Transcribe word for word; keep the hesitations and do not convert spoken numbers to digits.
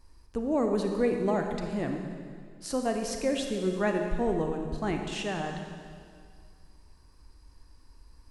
The war was a great lark to him, so that he scarcely regretted polo and planked shad.